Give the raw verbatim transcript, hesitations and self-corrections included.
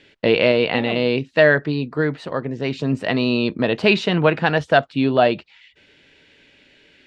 A A, N A, therapy, groups, organizations, any meditation? What kind of stuff do you like?